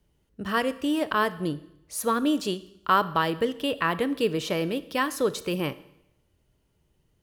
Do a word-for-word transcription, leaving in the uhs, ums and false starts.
भारतीय आदमी: स्वामी जी, आप बाइबल के एडम के विषय में क्या सोचते हैं?